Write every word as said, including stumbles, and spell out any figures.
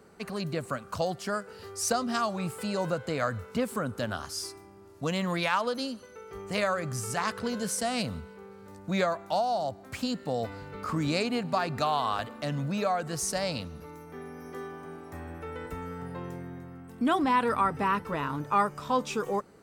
different culture, somehow we feel that they are different than us, when in reality, they are exactly the same. We are all people created by God, and we are the same. No matter our background, our culture, or